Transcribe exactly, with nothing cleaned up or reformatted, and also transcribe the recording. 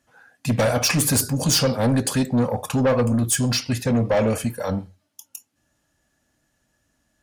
Die bei Abschluss des Buches schon eingetretene Oktoberrevolution spricht er nur beiläufig an.